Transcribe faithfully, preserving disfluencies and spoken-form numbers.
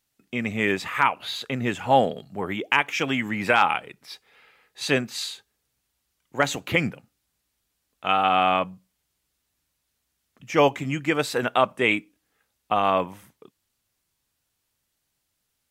in his house, in his home, where he actually resides, since Wrestle Kingdom. Uh, Joe, can you give us an update of